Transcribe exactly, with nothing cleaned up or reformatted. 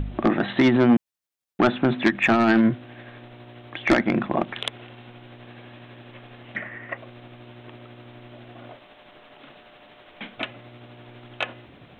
of a seasoned Westminster chime striking clock.